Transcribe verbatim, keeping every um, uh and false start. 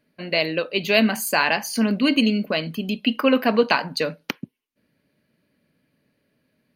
Pirandello e Joe Massara sono due delinquenti di piccolo cabotaggio.